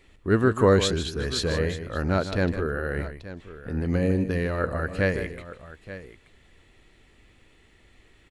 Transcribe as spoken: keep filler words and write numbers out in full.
River courses, they say, are not temporary. In the main, they are archaic.